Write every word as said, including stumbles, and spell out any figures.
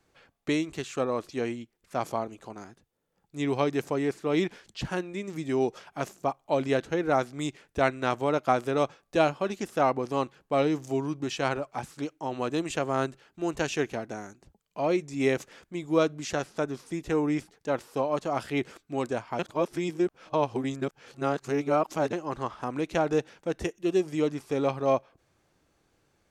به این کشور آسیایی سفر می کند. نیروهای دفاعی اسرائیل چندین ویدئو از فعالیت‌های رزمی در نوار غزه را در حالی که سربازان برای ورود به شهر اصلی آماده می‌شوند منتشر کردند. آی دی اف میگوید بیش از صد و سی تروریست در ساعات اخیر مورد حمله آنها حمله کرده و تعداد زیادی سلاح را